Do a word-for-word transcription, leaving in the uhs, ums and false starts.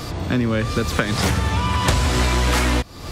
Anyway, let's paint.